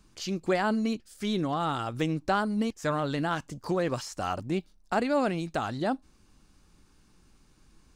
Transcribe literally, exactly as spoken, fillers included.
cinque anni fino a venti anni si erano allenati come bastardi, arrivavano in Italia